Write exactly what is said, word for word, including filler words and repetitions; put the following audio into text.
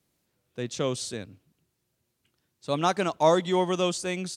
They chose sin. So I'm not going to argue over those things.